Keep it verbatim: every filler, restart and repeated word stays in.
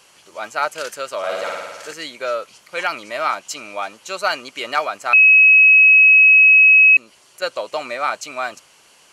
晚刹车的车手来讲，这是一个会让你没办法进弯，就算你比人家晚刹，这抖动没办法进弯。